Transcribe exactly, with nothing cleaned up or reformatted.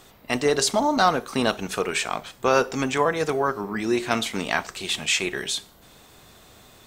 and did a small amount of cleanup in Photoshop, but the majority of the work really comes from the application of shaders.